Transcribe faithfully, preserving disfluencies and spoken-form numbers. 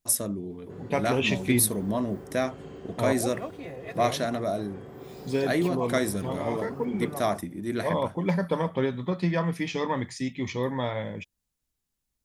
بصل و- بتاكله عيش ولحمه ودبس الفينو. رمان وبتاع اه وكايزر. بعشق انا بقى ال... زي ايوه الفل والله. الكايزر بقى، اه هو دي كل بتاعتي، دي, دي اللي اه احبها. كل حاجه بتعملها بطريقه. دلوقتي بيعمل فيه شاورما مكسيكي وشاورما